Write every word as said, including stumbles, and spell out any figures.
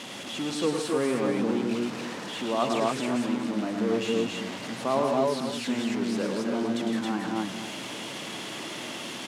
She was so frail and weak. She lost her family for migration and followed some strangers that were none too kind.